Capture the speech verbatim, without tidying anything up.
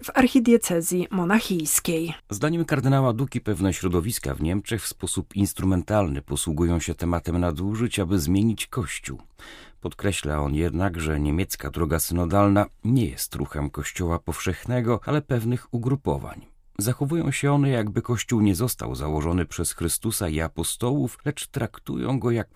w archidiecezji monachijskiej. Zdaniem kardynała Duki pewne środowiska w Niemczech w sposób instrumentalny posługują się tematem nadużyć, aby zmienić Kościół. Podkreśla on jednak, że niemiecka droga synodalna nie jest ruchem Kościoła powszechnego, ale pewnych ugrupowań. Zachowują się one, jakby Kościół nie został założony przez Chrystusa i apostołów, lecz traktują go jak